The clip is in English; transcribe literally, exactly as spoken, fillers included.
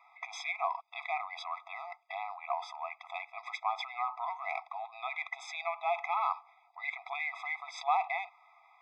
Casino. They've got a resort there, and we'd also like to thank them for sponsoring our program, golden nugget casino dot com, where you can play your favorite slot and